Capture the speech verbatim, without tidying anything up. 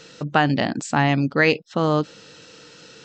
abundance. I am grateful.